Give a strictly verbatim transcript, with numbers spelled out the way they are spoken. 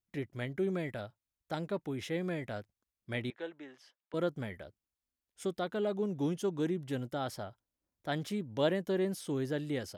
ट्रिटमँटूय मेळटा, तांकां पयशेय मेळटात, मॅडिकल बिल्स, परत मेळटात. सो ताका लागून गोंयचो गरीब जनता आसा, तांची बरे तरेन सोय जाल्ली आसा.